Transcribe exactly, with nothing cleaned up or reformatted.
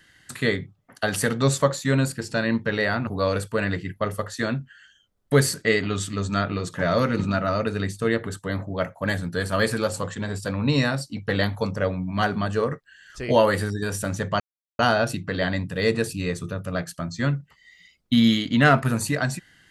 que al ser dos facciones que están en pelea, los jugadores pueden elegir cuál facción, pues eh, los, los, na- los creadores, los narradores de la historia, pues pueden jugar con eso. Entonces, a veces las facciones están unidas y pelean contra un mal mayor, o Sí. a veces ellas están separadas y pelean entre ellas, y de eso trata la expansión. Y, y nada, pues han, si- han sido